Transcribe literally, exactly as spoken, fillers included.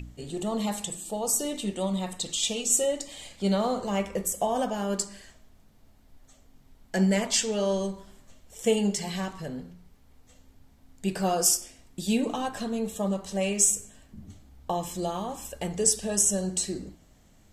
You don't have to force it. You don't have to chase it. You know, like it's all about a natural thing to happen, because you are coming from a place of love and this person too.